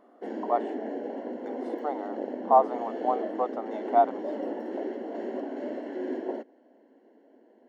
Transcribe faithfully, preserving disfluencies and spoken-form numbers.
questioned Springer, pausing with one foot on the academy seat.